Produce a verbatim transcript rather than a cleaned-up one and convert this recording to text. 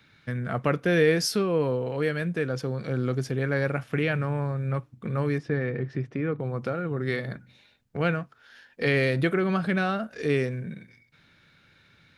En- aparte de eso, obviamente la segun- eh, lo que sería la Guerra Fría no, no, no hubiese existido como tal, porque, bueno, eh, yo creo que más que nada,